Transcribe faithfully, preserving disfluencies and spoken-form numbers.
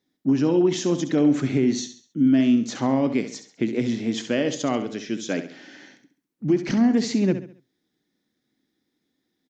was always sort of going for his main target, his, his, his first target, I should say. We've kind of seen a